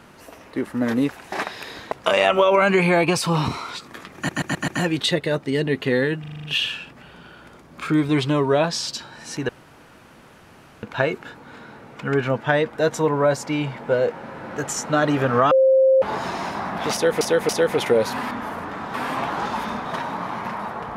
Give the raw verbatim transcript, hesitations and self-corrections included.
Do it from underneath. Oh yeah, and while we're under here, I guess we'll have you check out the undercarriage. Prove there's no rust. See the, the pipe? The original pipe. That's a little rusty, but that's not even rot. Just surface, surface, surface rust.